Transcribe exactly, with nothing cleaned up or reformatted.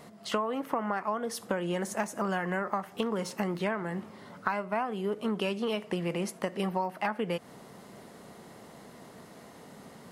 Drawing from my own experience as a learner of English and German, I value engaging activities that involve everyday